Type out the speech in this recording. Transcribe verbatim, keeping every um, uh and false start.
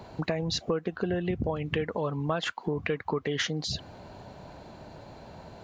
Sometimes particularly pointed or much quoted quotations.